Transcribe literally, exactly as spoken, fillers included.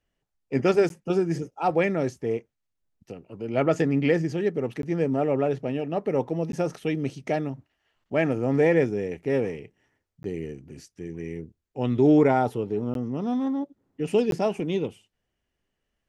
Entonces, entonces dices, ah, bueno, este, le hablas en inglés y dices, oye, pero pues, ¿qué tiene de malo hablar español? No, pero ¿cómo dices que soy mexicano? Bueno, ¿de dónde eres? ¿De qué? De, de, de, este, de Honduras o de... No, no, no, no. Yo soy de Estados Unidos.